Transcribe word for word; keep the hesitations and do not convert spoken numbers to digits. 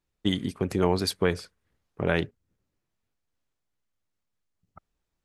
y, y continuamos después por ahí.